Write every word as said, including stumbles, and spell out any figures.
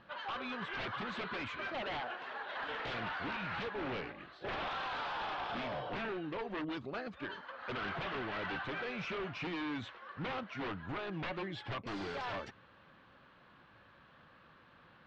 audience participation, and free giveaways. We bubbled over with laughter and uncover why the Today Show cheers not your grandmother's Tupperware party.